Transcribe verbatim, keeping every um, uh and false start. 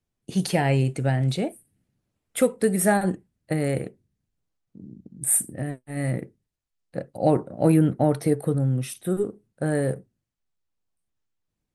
hikayeydi bence. Çok da güzel e, s- e, or- oyun ortaya konulmuştu. E,